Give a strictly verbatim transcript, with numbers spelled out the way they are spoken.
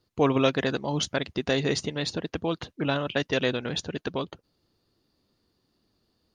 Poolvõlakirjade mahust märgiti täis Eesti investorite poolt, ülejäänud Läti ja Leedu investorite poolt.